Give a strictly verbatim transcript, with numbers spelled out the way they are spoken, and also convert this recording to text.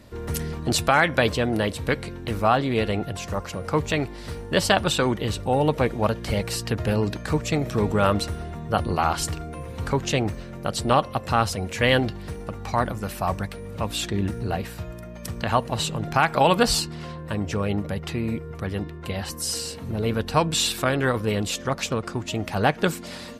Inspired by Jim Knight's book, Evaluating Instructional Coaching, this episode is all about what it takes to build coaching programs that last. Coaching that's not a passing trend, but part of the fabric of school life. To help us unpack all of this, I'm joined by two brilliant guests. Maliva Tubbs, founder of the Instructional Coaching Collective,